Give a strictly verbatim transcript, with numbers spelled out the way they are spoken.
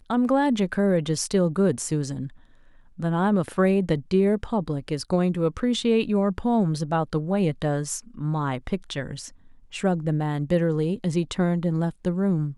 I'm glad your courage is still good, Susan, but I'm afraid the dear public is going to appreciate your poems about the way it does my pictures," shrugged the man bitterly as he turned and left the room.